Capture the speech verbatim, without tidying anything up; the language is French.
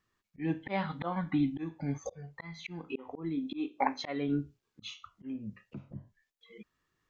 Le perdant des deux confrontations est relégué en Challenge League.